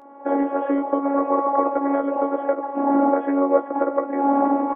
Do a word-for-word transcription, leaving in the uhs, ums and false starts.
Realiza así todo un acuerdo por terminar el entonces cero. Ha sido bastante repartido.